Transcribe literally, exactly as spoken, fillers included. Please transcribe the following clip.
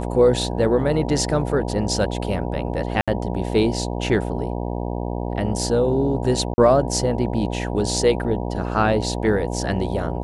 Of course, there were many discomforts in such camping that had to be faced cheerfully. And so this broad sandy beach was sacred to high spirits and the young.